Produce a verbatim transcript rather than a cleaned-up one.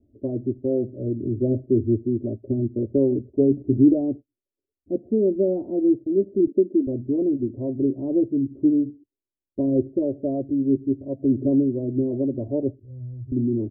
by default a disastrous disease like cancer. So it's great to do that. I tell you, there, I was initially thinking about joining the company. I was intrigued by cell therapy, which is up and coming right now, one of the hottest immuno